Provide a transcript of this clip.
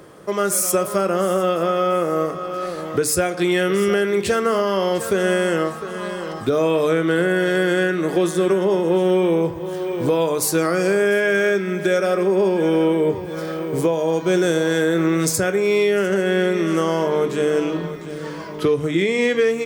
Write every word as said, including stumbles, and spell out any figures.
السفر بسقي من كنافع دائم غزره واسع درره وابل سريع عاجل تحيي به